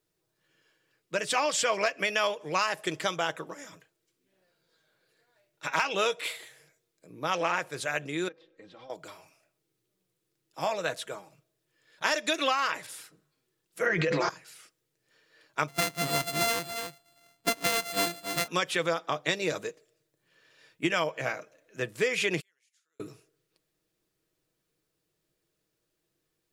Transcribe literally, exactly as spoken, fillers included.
But it's also let me know life can come back around. I look, my life as I knew it is all gone. All of that's gone. I had a good life, very good life. I'm not much of a, uh, any of it. You know, uh, the vision here is true.